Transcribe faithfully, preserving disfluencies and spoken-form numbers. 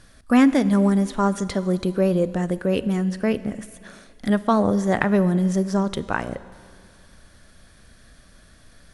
Grant that no one is positively degraded by the great man's greatness, and it follows that everyone is exalted by it.